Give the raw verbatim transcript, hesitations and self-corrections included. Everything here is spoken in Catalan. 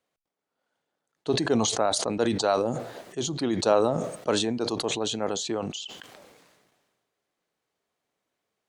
Tot i que no està estandarditzada, és utilitzada per gent de totes les generacions.